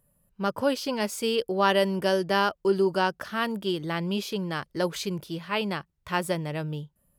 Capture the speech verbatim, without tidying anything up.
ꯃꯈꯣꯏꯁꯤꯡ ꯑꯁꯤ ꯋꯥꯔꯟꯒꯜꯗ ꯎꯂꯨꯒ ꯈꯥꯟꯒꯤ ꯂꯥꯟꯃꯤꯁꯤꯡꯅ ꯂꯧꯁꯤꯟꯈꯤ ꯍꯥꯏꯅ ꯊꯥꯖꯅꯔꯝꯃꯤ꯫